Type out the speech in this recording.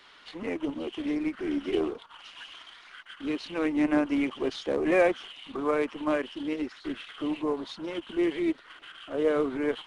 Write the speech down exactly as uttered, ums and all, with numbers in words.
Снегом это великое дело. Весной не надо их выставлять. Бывает в марте месяце кругом снег лежит, а я уже